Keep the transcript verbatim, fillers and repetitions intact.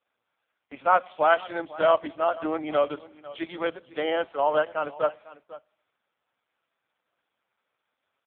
He's not slashing himself. He's not doing, you know, this jiggy with it dance and all that kind of stuff.